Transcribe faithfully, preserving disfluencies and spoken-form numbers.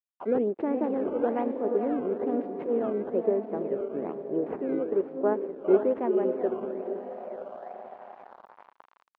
물론 이천사 년 수감한 코드는 이천십칠 년 재결 시정됐으며 이 실무 그룹과 외교장관 측